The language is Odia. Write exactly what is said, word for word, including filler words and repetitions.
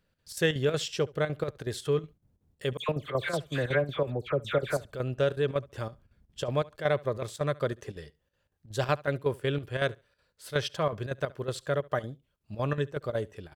ସେ ୟଶ୍ ଚୋପ୍ରାଙ୍କ 'ତ୍ରିଶୂଲ୍' ଏବଂ ପ୍ରକାଶ ମେହରାଙ୍କ 'ମୁକଦ୍ଦର୍ କା ସିକନ୍ଦର୍'ରେ ମଧ୍ୟ ଚମତ୍କାର ପ୍ରଦର୍ଶନ କରିଥିଲେ, ଯାହା ତାଙ୍କୁ ଫିଲ୍ମଫେୟାର୍ ଶ୍ରେଷ୍ଠ ଅଭିନେତା ପୁରସ୍କାର ପାଇଁ ମନୋନୀତ କରାଇଥିଲା ।